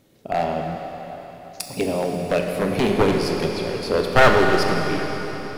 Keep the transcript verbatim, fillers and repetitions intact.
Um, you know, but for me, wages are concerned. So it's probably just going to be